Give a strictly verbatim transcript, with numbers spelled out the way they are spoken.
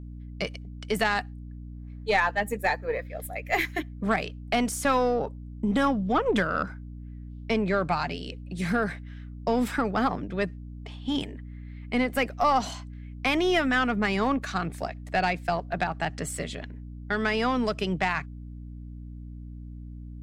Is that... Yeah, that's exactly what it feels like. Right. And so no wonder in your body you're overwhelmed with pain. And it's like, oh, any amount of my own conflict that I felt about that decision or my own looking back